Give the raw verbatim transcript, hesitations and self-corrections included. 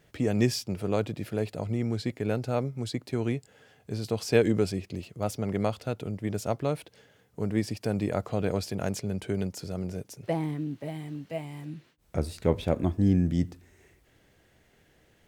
Pianisten, für Leute, die vielleicht auch nie Musik gelernt haben, Musiktheorie, ist es doch sehr übersichtlich, was man gemacht hat und wie das abläuft und wie sich dann die Akkorde aus den einzelnen Tönen zusammensetzen. Bam, bam, bam. Also ich glaube, ich habe noch nie einen Beat